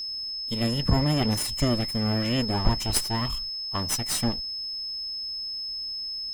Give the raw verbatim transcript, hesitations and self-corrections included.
Il est diplômé de l'Institut de technologie de Rochester en section.